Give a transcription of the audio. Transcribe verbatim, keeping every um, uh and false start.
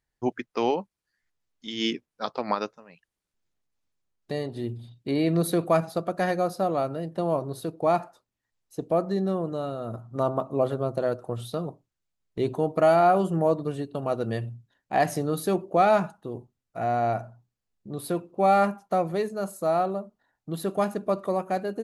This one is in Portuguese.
interruptor e a tomada também. Entendi. E no seu quarto é só para carregar o celular, né? Então, ó, no seu quarto, você pode ir no- na, na ma- loja de material de construção e comprar os módulos de tomada mesmo. Aí, assim, no seu quarto, ah, no seu quarto, talvez na sala, no seu quarto você pode colocar até